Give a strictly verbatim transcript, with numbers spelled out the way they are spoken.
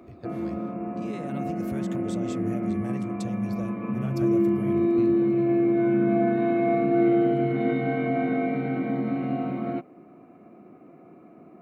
haven't we? Yeah, and I think the first conversation we have as a management team is that we don't take that for granted.